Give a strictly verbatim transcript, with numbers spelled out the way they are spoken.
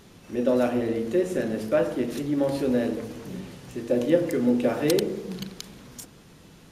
Mais dans la réalité, c'est un espace qui est tridimensionnel. C'est-à-dire que mon carré